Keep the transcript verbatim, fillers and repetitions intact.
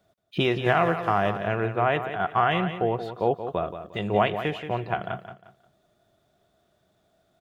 He is now retired and resides at Iron Horse Golf Club in Whitefish, Montana.